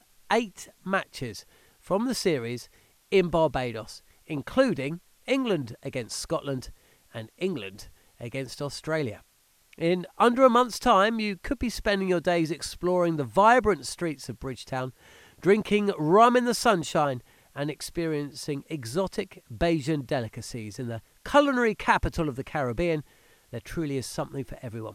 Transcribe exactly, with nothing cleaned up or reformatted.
eight matches from the series in Barbados, including England against Scotland and England against Australia. In under a month's time, you could be spending your days exploring the vibrant streets of Bridgetown, drinking rum in the sunshine and experiencing exotic Bajan delicacies in the culinary capital of the Caribbean. There truly is something for everyone.